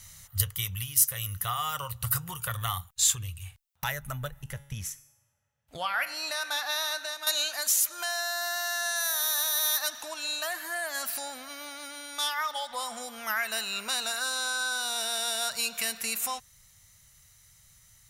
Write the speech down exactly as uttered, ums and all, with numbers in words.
जबकि इब्लीस का इनकार और तकब्बुर करना सुनेंगे। आयत नंबर इकतीस, वअल्लम आदम अल-अस्माअ कुल्लहा थुम्मा अरदहुम अलल मलाइकति